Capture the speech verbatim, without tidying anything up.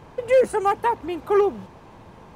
Győzöm a Tatmin klub!